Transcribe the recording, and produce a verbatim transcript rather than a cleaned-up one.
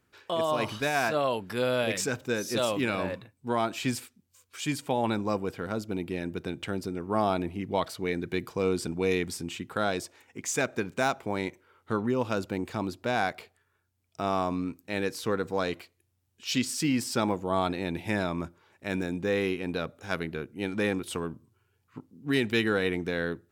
Oh, it's like that. So good. Except that so it's, you know, good. Ron, she's she's fallen in love with her husband again, but then it turns into Ron and he walks away in the big clothes and waves and she cries. Except that at that point, her real husband comes back um, and it's sort of like she sees some of Ron in him and then they end up having to, you know, they end up sort of reinvigorating their